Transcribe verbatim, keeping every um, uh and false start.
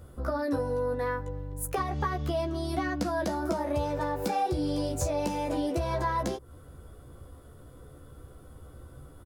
Con una scarpa che miracolo, correva felice, rideva di...